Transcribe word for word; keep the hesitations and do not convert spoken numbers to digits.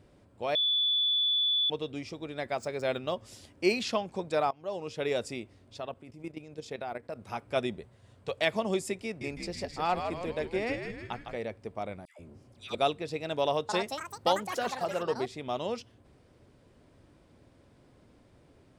কয়েক মতো দুইশো কোটি না কাছাকাছি আড়েন এই সংখ্যক যারা আমরা অনুসারী আছি সারা পৃথিবীতে কিন্তু সেটা আরেকটা ধাক্কা দিবে। তো এখন হয়েছে কি দিন শেষে আর কিন্তু এটাকে আটকাই রাখতে পারে না। কালকে সেখানে বলা হচ্ছে পঞ্চাশ হাজারেরও বেশি মানুষ